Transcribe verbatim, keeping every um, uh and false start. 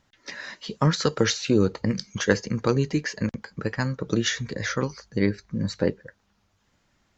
He also pursued an interest in politics and began publishing a short-lived newspaper.